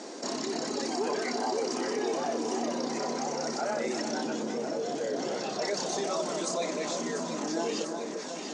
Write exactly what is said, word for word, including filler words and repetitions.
I guess we'll see another one just like it next year.